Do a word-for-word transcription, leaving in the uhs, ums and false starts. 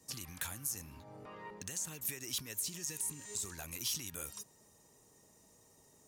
Leben keinen Sinn. Deshalb werde ich mir Ziele setzen, solange ich lebe.